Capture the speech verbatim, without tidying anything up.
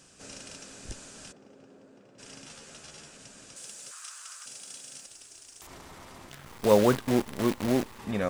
Well, we'll, we'll, we'll, we'll you know,